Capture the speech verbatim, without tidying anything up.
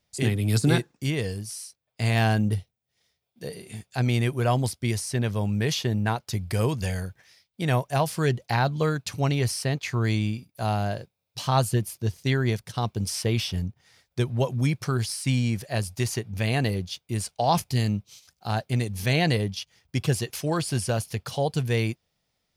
Fascinating, it, isn't it? It is. And I mean, it would almost be a sin of omission not to go there. You know, Alfred Adler, twentieth century, uh, posits the theory of compensation, that what we perceive as disadvantage is often uh, an advantage because it forces us to cultivate